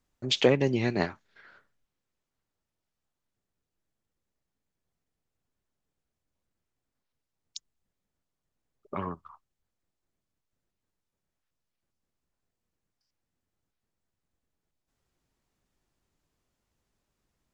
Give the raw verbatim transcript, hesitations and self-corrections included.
Stress nó như thế nào? Ờ.